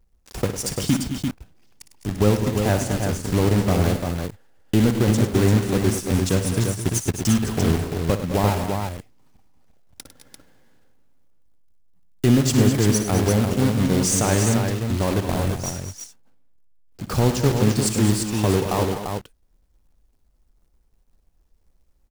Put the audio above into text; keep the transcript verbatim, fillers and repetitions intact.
threats to keep. The wealthy caste floating by. Immigrants are blamed for this injustice. It's the decoy, but why? Image makers are wanking in their silent lullabies. The cultural industries hollow out.